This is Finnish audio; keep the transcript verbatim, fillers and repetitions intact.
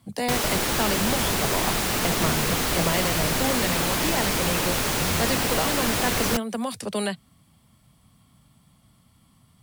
Mutta tämä oli mahtavaa, että mä, ja mä edelleen tunnen, ja mä vieläkin niin kuin, mä tykkään, kun aina on tärkeää, että on mahtava tunne